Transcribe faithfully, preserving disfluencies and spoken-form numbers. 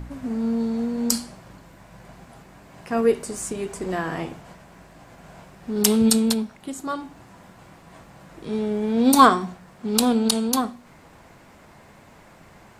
Mm. Can't wait to see you tonight. Mm. Kiss mom. Mwah. Mwah, mwah, mwah.